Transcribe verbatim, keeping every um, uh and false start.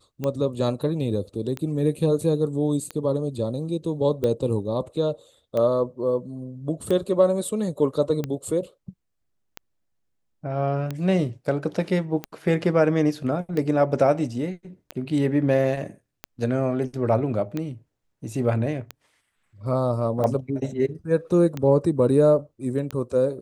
मतलब जानकारी नहीं रखते हो। लेकिन मेरे ख्याल से अगर वो इसके बारे में जानेंगे तो बहुत बेहतर होगा। आप क्या बुक फेयर के बारे में सुने हैं, कोलकाता के बुक फेयर? आ, नहीं, कलकत्ता के बुक फेयर के बारे में नहीं सुना, लेकिन आप बता दीजिए, क्योंकि ये भी मैं जनरल नॉलेज बढ़ा लूंगा अपनी इसी बहाने। हाँ हाँ, आप मतलब बुक बताइए। फेयर तो एक बहुत ही बढ़िया इवेंट होता है।